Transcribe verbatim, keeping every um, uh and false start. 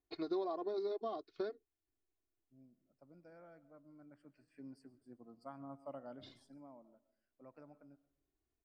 احنا دول عربية زي بعض، فاهم؟ مم. طب انت ايه رايك بقى، بما انك شفت فيلم سيكو سيكو، تنصحنا نتفرج عليه في السينما ولا ولو كده ممكن